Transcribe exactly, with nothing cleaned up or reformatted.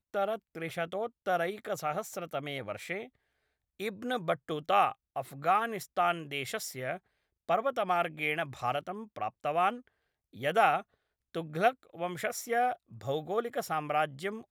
नवत्युत्तरत्रिशतोत्तरैकसहस्रतमे वर्षे इब्न बट्टुता अफ़्घानिस्तान्देशस्य पर्वतमार्गेण भारतं प्राप्तवान्, यदा तुघ्लक् वंशस्य भौगोलिकसाम्राज्यम्